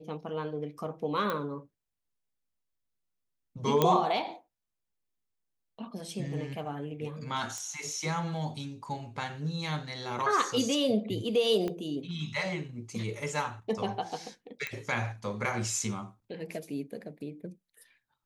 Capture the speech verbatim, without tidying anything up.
stiamo parlando del corpo umano. Boh. Il cuore? Però cosa c'entrano i cavalli bianchi? Ma se siamo in compagnia nella rossa... Ah, i denti, i denti. I denti, esatto. Perfetto, bravissima. Ho capito, ho capito.